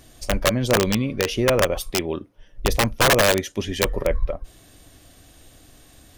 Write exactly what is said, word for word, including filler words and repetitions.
Els tancaments d'alumini d'eixida de vestíbul i estan fora de la disposició correcta.